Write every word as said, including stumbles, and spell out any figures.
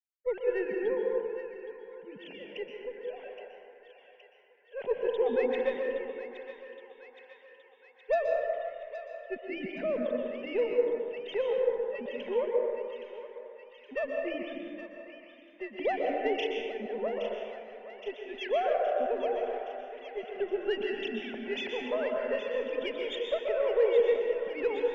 It's the religion.